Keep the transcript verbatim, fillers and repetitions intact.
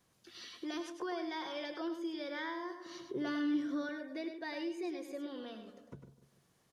La escuela era considerada la mejor del país en ese momento.